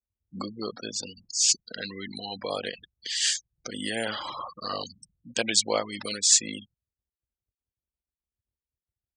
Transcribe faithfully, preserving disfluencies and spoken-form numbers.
Google this and, and read more about it. But yeah, um, that is why we're going to see